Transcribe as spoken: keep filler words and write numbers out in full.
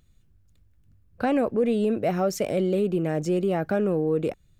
Kano ɓuri yimɓe Hausa en leydi Najeriya. Kano wodi